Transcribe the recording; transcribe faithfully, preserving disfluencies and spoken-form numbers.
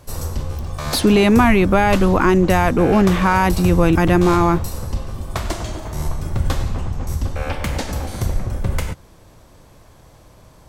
Suleiman Ribado andaɗo on ha diwal Adamawa.